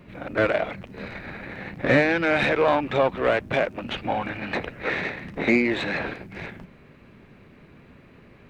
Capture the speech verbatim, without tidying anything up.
Found that out. And I had a long talk with Wright Patman this morning, and he's uh,